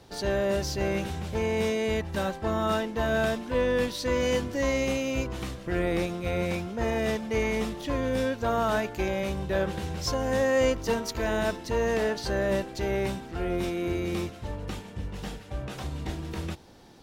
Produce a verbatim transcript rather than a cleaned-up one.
Searching, it does find and roots in thee, bringing men into thy kingdom, Satan's captive setting free.